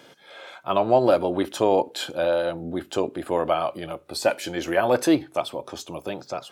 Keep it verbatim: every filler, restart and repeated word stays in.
And on one level, we've talked um, we've talked before about, you know, perception is reality. That's what a customer thinks. That's